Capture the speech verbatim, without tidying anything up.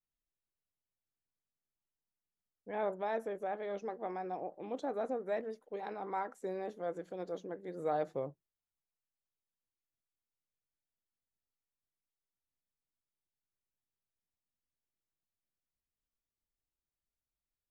Ja, das weiß ich. Seifiger Geschmack, weil meine O- Mutter sagt tatsächlich, Koriander mag sie nicht, weil sie findet, das schmeckt wie Seife.